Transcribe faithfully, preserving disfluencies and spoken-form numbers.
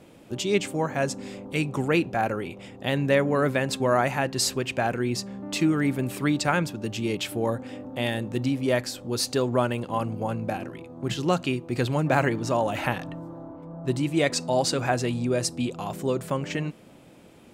The G H four has a great battery, and there were events where I had to switch batteries two or even three times with the G H four, and the D V X was still running on one battery, which is lucky because one battery was all I had. The D V X also has a U S B offload function,